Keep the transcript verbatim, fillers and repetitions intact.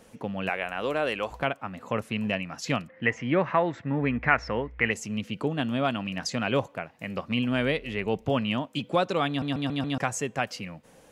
como la ganadora del Oscar a Mejor Film de Animación. Le siguió Howl's Moving Castle, que le significó una nueva nominación al Oscar. En dos mil nueve llegó Ponyo y cuatro años Kase Tachinu.